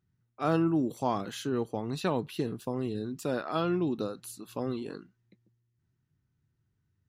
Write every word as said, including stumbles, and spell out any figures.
安陆话是黄孝片方言在安陆的子方言。